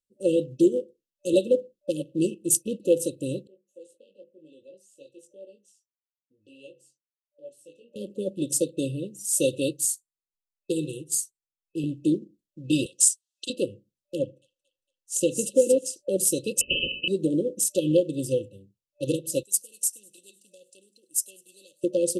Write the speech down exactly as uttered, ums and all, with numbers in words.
दो अलग अलग पार्ट में स्प्लिट कर सकते हैं। फर्स्ट पार्ट आपको मिलेगा sec स्क्वायर x dx और सेकेंड पार्ट को आप लिख सकते हैं sec x tan x into dx। ठीक है, अब sec स्क्वायर x और sec x ये दोनों स्टैंडर्ड रिजल्ट हैं। अगर आप sec स्क्वायर x के इंटीग्रल की बात करें तो इसका इंटीग्रल आपके पास